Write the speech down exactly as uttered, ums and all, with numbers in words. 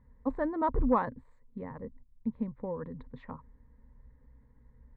I'll send them up at once," he added, and came forward into the shop.